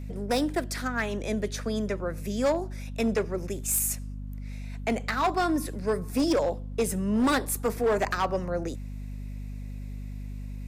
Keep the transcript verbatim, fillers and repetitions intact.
length of time in between the reveal and the release. An album's reveal is months before the album release.